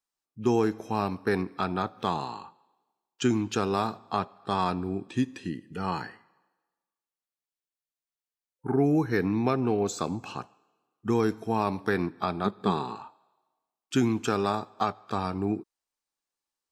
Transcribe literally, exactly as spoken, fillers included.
โดยความเป็นอนัตตาจึงจะละอัตตานุทิฏฐิได้รู้เห็นมโนสัมผัสโดยความเป็นอนัตตาจึงจะละอัตตานุ